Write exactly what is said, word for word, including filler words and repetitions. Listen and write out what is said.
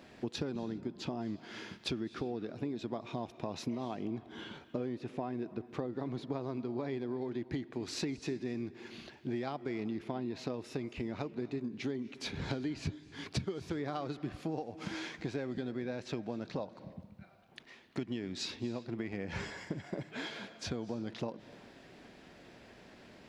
We'll turn on in good time to record it. I think it was about half past nine, only to find that the programme was well underway. There were already people seated in the Abbey, and you find yourself thinking, I hope they didn't drink at least two or three hours before, because they were going to be there till one o'clock. Good news, you're not going to be here till one o'clock.